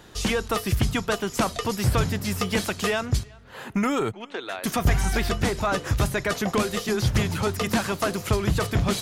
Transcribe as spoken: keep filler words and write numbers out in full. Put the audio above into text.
Dass ich Video-Battles hab und ich sollte diese jetzt erklären? Nö, du verwechselst mich mit PayPal, was ja ganz schön goldig ist. Spiel die Holzgitarre, weil du flowlich auf dem Holz